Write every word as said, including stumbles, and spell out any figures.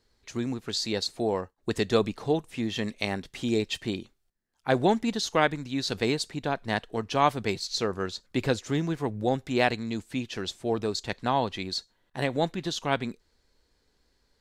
Dreamweaver C S four with Adobe ColdFusion and P H P. I won't be describing the use of A S P dot net or Java-based servers because Dreamweaver won't be adding new features for those technologies, and I won't be describing